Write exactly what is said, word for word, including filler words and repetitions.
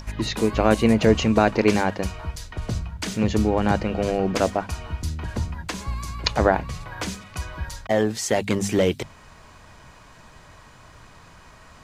Diyos ko, tsaka sinecharge yung battery natin. Sinusubukan natin kung ubra pa. Alright. twelve seconds later.